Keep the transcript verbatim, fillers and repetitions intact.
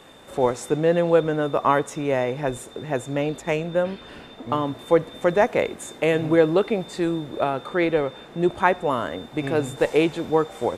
force. The men and women of the R T A has, has maintained them um, for, for decades. And we're looking to uh, create a new pipeline because mm. the aged workforce,